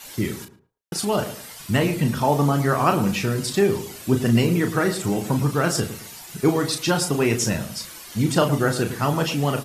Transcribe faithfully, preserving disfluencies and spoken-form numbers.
Q. Guess what? Now you can call them on your auto insurance too, with the Name Your Price tool from Progressive. It works just the way it sounds. You tell Progressive how much you want to